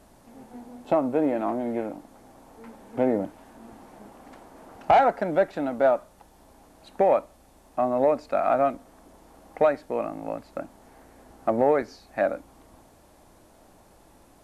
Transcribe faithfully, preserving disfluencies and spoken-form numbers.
It's on video now. I'm going to get it on video. I have a conviction about sport on the Lord's Day. I don't play sport on the Lord's Day. I've always had it.